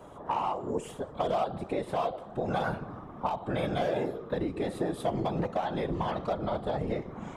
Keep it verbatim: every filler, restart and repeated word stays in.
उस राज्य के साथ पुनः अपने नए तरीके से संबंध का निर्माण करना चाहिए।